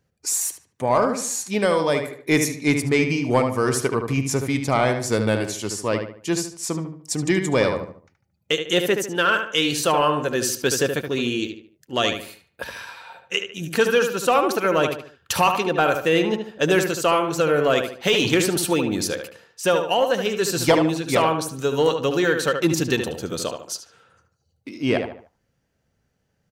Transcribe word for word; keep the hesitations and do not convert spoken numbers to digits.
sparse, you know, like it's it's maybe one verse that repeats a few times, and then it's just like just some some dudes wailing. If it's not a song that is specifically like, because there's the songs that are like talking about a thing, and there's the songs that are like, hey, here's some swing music. So all the hey, this is swing yep, music yep. songs, the the lyrics are incidental to the songs. Yeah.